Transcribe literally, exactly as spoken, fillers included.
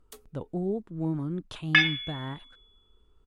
The old woman came back